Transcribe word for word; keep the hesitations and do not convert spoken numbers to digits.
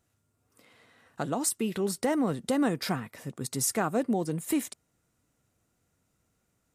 A Lost Beatles demo, demo track that was discovered more than fifty